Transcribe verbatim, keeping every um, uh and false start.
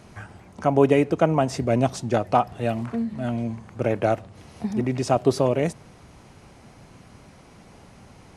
Kamboja itu kan masih banyak senjata yang, mm. yang beredar. Mm-hmm. Jadi di satu sore